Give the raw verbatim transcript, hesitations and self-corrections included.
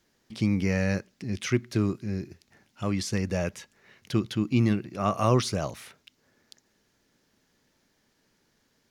Taking uh, a trip to uh, how you say that to to inner uh, ourself.